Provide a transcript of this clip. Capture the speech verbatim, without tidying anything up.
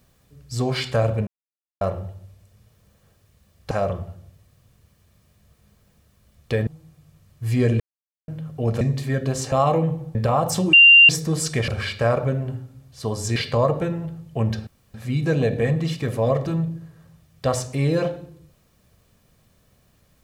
So sterben Herren. Herren. Denn wir leben oder sind wir des Darum, dazu ist Christus gestorben, so sie gestorben und wieder lebendig geworden, dass er